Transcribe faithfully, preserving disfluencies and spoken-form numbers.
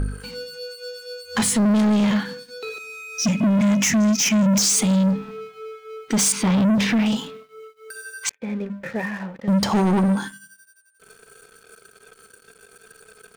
A familiar yet naturally tuned scene. The same tree, standing proud and tall.